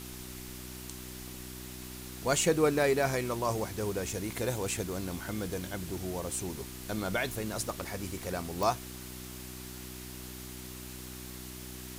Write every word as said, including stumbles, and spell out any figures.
وأشهد أن لا إله إلا الله وحده لا شريك له وأشهد أن محمدا عبده ورسوله. أما بعد، فإن أصدق الحديث كلام الله